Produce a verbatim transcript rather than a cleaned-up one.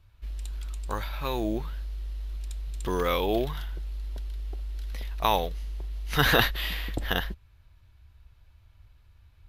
Or ho, bro. Oh.